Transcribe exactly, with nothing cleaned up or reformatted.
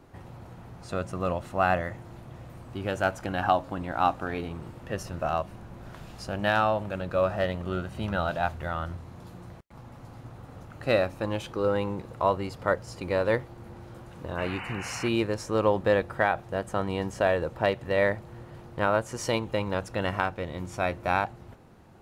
so it's a little flatter, because that's going to help when you're operating piston valve. So now I'm going to go ahead and glue the female adapter on. Okay, I finished gluing all these parts together. Now you can see this little bit of crap that's on the inside of the pipe there. Now that's the same thing that's going to happen inside that.